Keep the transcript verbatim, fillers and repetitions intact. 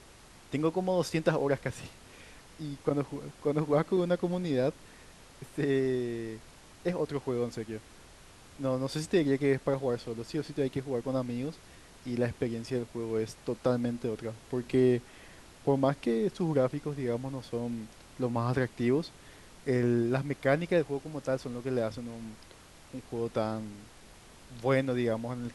Tengo como doscientas horas casi. Y cuando, ju- cuando jugás con una comunidad, este, es otro juego en serio. No, no sé si te diría que es para jugar solo. Sí o sí te hay que jugar con amigos y la experiencia del juego es totalmente otra. Porque por más que sus gráficos, digamos, no son los más atractivos, el- las mecánicas del juego como tal son lo que le hacen un, un juego tan bueno, digamos, en el